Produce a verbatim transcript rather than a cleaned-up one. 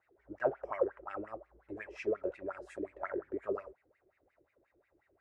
that part, I'm not even sure that he wants to retire because of